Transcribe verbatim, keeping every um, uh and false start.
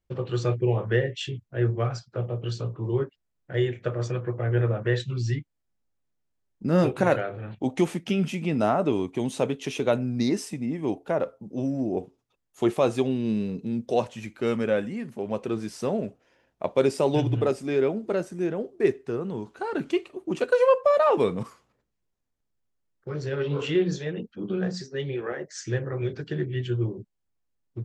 tá patrocinado por uma Bet, aí o Vasco tá patrocinado por outro, aí ele tá passando a propaganda da Bet do Zico. Não, cara, Complicado, né? o que eu fiquei indignado, que eu não sabia que tinha chegado nesse nível, cara, o foi fazer um, um corte de câmera ali, foi uma transição, apareceu a logo do Uhum. Brasileirão, Brasileirão Betano. Cara, que, que- onde é que a gente vai parar, mano? Pois é, hoje em dia eles vendem tudo, né? Esses naming rights. Lembra muito aquele vídeo do, do